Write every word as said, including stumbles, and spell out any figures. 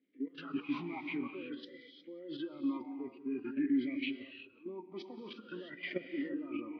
Poezja, no, zawsze. No, gospodarstwo chyba świetnie wyrażał.